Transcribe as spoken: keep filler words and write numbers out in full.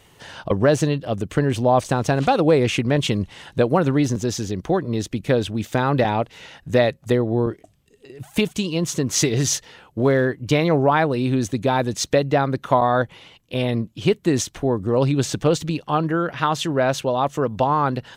a resident of the Printers Lofts downtown. And by the way, I should mention that one of the reasons this is important is because we found out that there were fifty instances where Daniel Riley, who's the guy that sped down the car and hit this poor girl, he was supposed to be under house arrest while out for a bond